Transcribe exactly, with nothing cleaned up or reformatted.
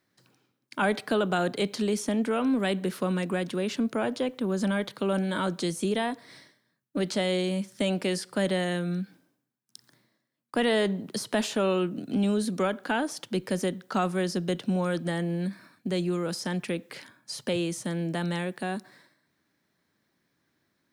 article about Italy syndrome right before my graduation project. It was an article on Al Jazeera, which I think is quite a quite a special news broadcast because it covers a bit more than the Eurocentric space and America.